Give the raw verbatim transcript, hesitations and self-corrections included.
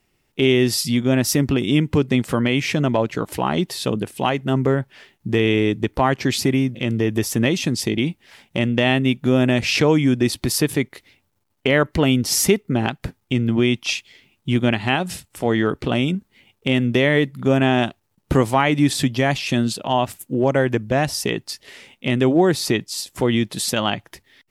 is you're going to simply input the information about your flight. So the flight number, the departure city, and the destination city. And then it's going to show you the specific airplane seat map in which you're going to have for your plane. And there it's going to provide you suggestions of what are the best seats and the worst seats for you to select.